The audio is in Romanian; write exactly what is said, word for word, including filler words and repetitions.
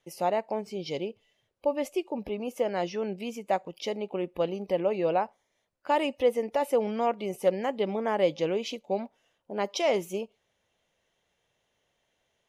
scrisoarea consingerii, povesti cum primise în ajun vizita cu cernicului părinte Loyola, care îi prezentase un ordin semnat de mâna regelui și cum, în aceea zi,